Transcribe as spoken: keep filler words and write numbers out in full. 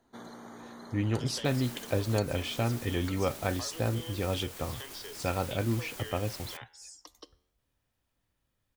L'Union islamique Ajnad al-Sham et le Liwa al-Islam dirigé par Zarad Allouche apparaissent ensuite.